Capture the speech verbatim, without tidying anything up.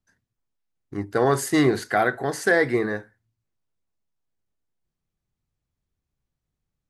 Então, assim, os caras conseguem, né?